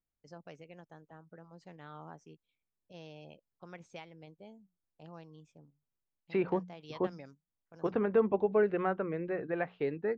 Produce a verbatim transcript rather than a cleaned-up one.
esos países que no están tan promocionados así eh, comercialmente, es buenísimo. Me Sí, jus- encantaría jus- también conocer. justamente un poco por el tema también de, de la gente